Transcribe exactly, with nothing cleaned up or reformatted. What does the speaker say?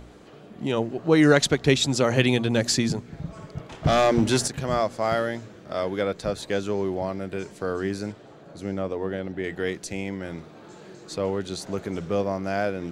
you know, what your expectations are heading into next season? Um, just to come out firing. Uh, we got a tough schedule. We wanted it for a reason because we know that we're going to be a great team, and so we're just looking to build on that and